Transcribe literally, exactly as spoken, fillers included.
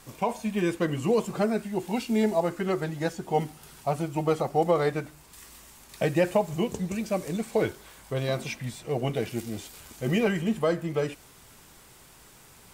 Der Topf sieht jetzt bei mir so aus. Du kannst natürlich auch frisch nehmen, aber ich finde, wenn die Gäste kommen, hast du es so besser vorbereitet. Der Topf wird übrigens am Ende voll, wenn der ganze Spieß runtergeschnitten ist. Bei mir natürlich nicht, weil ich den gleich